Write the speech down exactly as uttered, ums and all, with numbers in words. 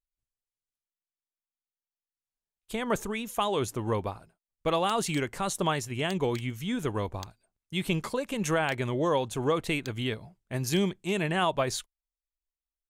Camera three follows the robot, but allows you to customize the angle you view the robot. You can click and drag in the world to rotate the view, and zoom in and out by